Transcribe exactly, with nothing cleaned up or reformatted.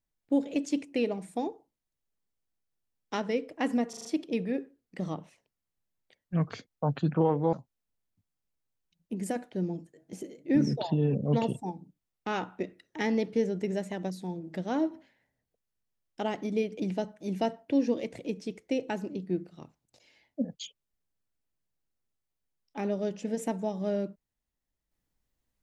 pour étiqueter l'enfant avec asthmatique aigu grave. Donc, donc il doit avoir Exactement. C'est- Une le fois qui est ok. l'enfant a un épisode d'exacerbation grave, alors il est, il va, il va toujours être étiqueté asthme aigu grave. Alors, euh, tu veux savoir euh,